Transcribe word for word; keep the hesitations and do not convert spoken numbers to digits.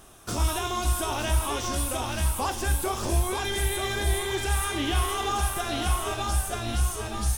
خانم سهر عاشورا واسه تو خون میریزم یا وطن یا وطن